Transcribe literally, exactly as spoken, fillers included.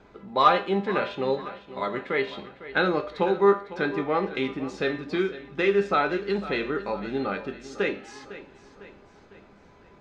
by international arbitration. And on October twenty-first, eighteen seventy-two, they decided in favor of the United States.